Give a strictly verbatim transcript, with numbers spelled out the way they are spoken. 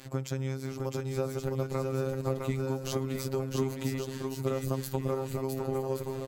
Ukończenie jest już modernizacja tak naprawdę parkingu przy ulicy Dąbrówki wraz nam z poprawą tego układu.